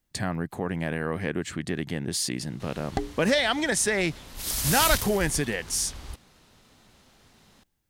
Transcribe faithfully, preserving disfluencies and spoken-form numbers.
town recording at Arrowhead, which we did again this season. But um, but hey, I'm gonna say not a coincidence.